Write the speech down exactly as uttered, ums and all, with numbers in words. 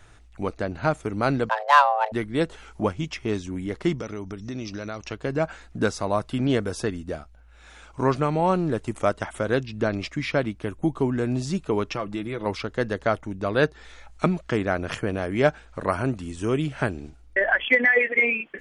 و تەنها فرمان لە دەگرێت و هیچ هێزوویەکەی بەڕێوەبردنیش لە ناوچەکەدا دەسەڵاتی نییە بەسەریدا. ڕۆژنامەوان لەتیف فاتح فەرەج دانیشتووی شاری کەرکووکە و لە نزیکەوە چاودێری ڕەوشەکە دەکات و دەڵێت ئەم قەیرانە خوێناویە ڕەهەندی زۆری هەن.